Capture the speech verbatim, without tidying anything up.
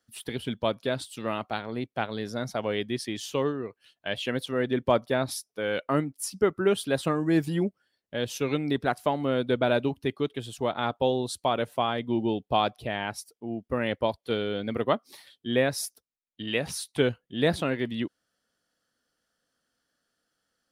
tu tripes sur le podcast, tu veux en parler, parlez-en, ça va aider, c'est sûr. Euh, si jamais tu veux aider le podcast euh, un petit peu plus, laisse un review euh, sur une des plateformes de balado que tu écoutes, que ce soit Apple, Spotify, Google Podcast ou peu importe, euh, n'importe quoi. Laisse, laisse, laisse un review.